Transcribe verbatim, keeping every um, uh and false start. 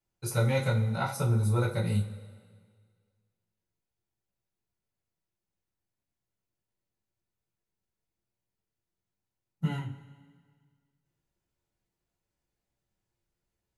الإسلامية كان أحسن بالنسبة لك كان إيه؟ مم.